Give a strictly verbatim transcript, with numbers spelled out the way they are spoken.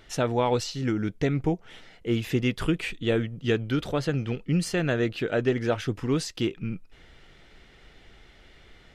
savoir aussi le, le tempo. Et il fait des trucs, il y a eu, il y a deux, trois scènes, dont une scène avec Adèle Exarchopoulos qui est...